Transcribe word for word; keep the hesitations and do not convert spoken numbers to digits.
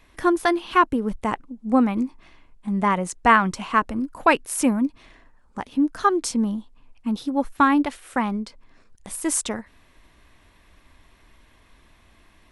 becomes unhappy with that woman, and that is bound to happen quite soon, let him come to me, and he will find a friend, a sister.